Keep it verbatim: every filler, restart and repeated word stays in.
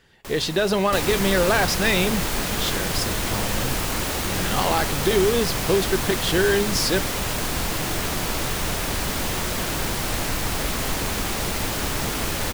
If she doesn't want to give me her last name, the sheriff said calmly, then all I can do is post her picture and sip.